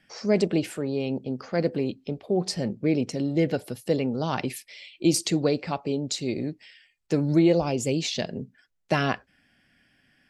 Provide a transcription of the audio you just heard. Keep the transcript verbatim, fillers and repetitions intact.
incredibly freeing, incredibly important, really, to live a fulfilling life, is to wake up into the realization that